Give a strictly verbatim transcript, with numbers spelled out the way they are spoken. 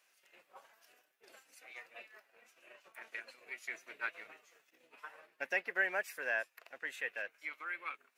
And there are no issues with that unit. But thank you very much for that. I appreciate that. You're very welcome.